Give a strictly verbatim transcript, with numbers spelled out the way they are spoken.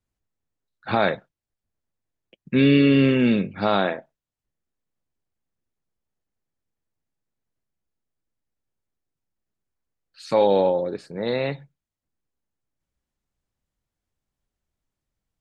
はい。うーん、はい。そうですね。